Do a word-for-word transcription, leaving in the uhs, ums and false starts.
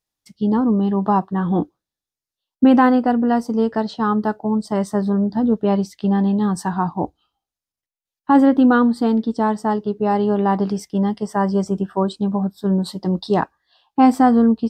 सकीना और उम्मे रूबा अपना हों। मैदान करबला से लेकर शाम तक कौन सा ऐसा जुल्म था जो प्यारी सकीना ने ना सहा हो। हजरत इमाम हुसैन की चार साल की प्यारी और लाडली सकीना के साथ यजीदी फौज ने बहुत जुल्म सितम किया। ऐसा जुल्म की